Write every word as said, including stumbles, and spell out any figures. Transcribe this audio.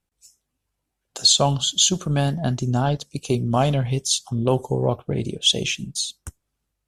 The songs "Superman" and "Denied" became minor hits on local rock radio stations.